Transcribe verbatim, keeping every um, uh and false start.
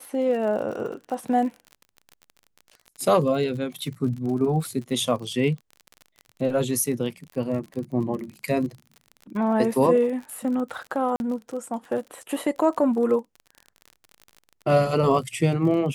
passé euh, ta semaine? Ça va, il y avait un petit peu de boulot, c'était chargé. Et là, j'essaie de récupérer un peu pendant le week-end. Et Ouais, toi? c'est c'est notre cas, nous tous en fait. Tu fais quoi comme boulot? Euh, alors actuellement,